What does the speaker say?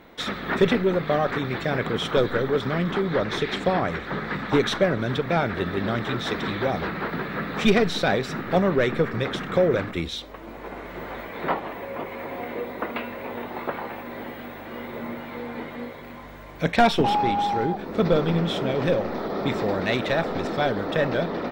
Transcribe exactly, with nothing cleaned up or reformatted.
Fitted with a Barclay mechanical stoker was nine two one six five, the experiment abandoned in nineteen sixty-one. She heads south on a rake of mixed coal empties. A Castle speeds through for Birmingham Snow Hill, before an eight F with Fowler tender